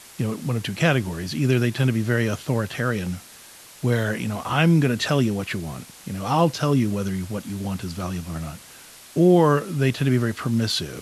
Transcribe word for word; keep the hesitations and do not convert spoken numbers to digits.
you know, one of two categories. Either they tend to be very authoritarian, where, you know, I'm going to tell you what you want. You know, I'll tell you whether you, what you want is valuable or not. Or they tend to be very permissive,